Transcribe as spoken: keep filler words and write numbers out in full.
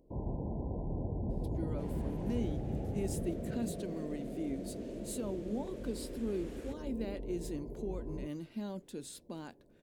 Bureau for me is the customer reviews. So walk us through why that is important and how to spot